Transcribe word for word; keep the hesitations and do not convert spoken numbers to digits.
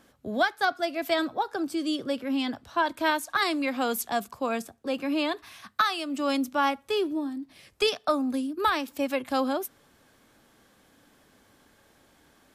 What's up, Laker fam? Welcome to the Laker Hand podcast. I am your host, of course, Laker Hand. I am joined by the one, the only, my favorite co-host,